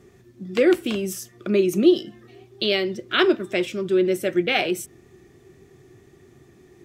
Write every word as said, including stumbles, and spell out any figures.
their fees amaze me. And I'm a professional doing this every day.